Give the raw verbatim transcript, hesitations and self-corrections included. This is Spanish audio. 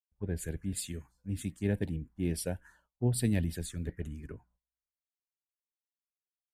tipo de servicio, ni siquiera de limpieza o señalización de peligro.